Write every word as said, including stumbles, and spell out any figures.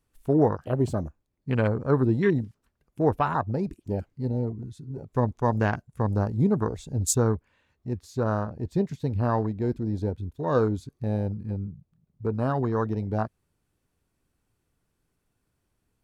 four every summer. You know, over the year, you, four or five maybe. Yeah. You know, from from that from that universe, and so it's uh, it's interesting how we go through these ebbs and flows, and and but now we are getting back